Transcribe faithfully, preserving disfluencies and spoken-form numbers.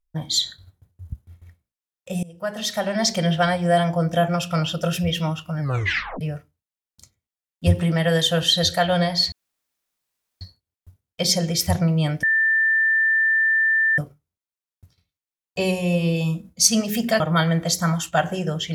Eso. Eh, cuatro escalones que nos van a ayudar a encontrarnos con nosotros mismos, con el mundo interior. Y el primero de esos escalones es el discernimiento. Eh, significa que normalmente estamos perdidos y